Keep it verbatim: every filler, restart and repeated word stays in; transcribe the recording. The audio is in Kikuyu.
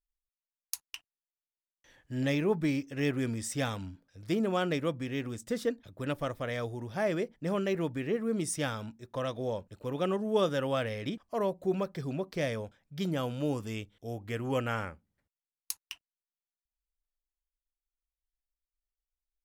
Nairobi Railway Museum. Thĩinĩ wa Nairobi Railway Station, hakuhĩ na barabara ya Uhuru Highway, niho Nairobi Railway Museum ikoragwo. Nĩkuo rũgano ruothe rwa reri, oro kuma kĩhumo kĩayo nginya ũmũthĩ ũngĩruona.